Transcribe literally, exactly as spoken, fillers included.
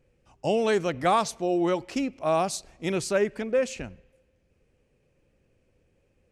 Only the gospel will keep us in a safe condition.